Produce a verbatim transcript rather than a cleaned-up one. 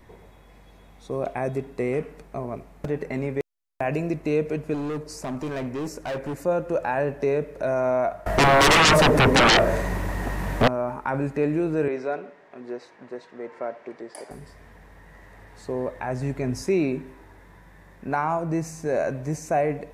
So add the tape. Oh, add it anyway. Adding the tape, it will look something like this. I prefer to add a tape. Uh, uh, I will tell you the reason. Just just wait for two three seconds. So as you can see, now this uh, this side